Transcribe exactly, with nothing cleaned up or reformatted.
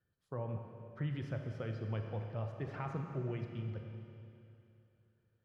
from previous episodes of my podcast, this hasn't always been the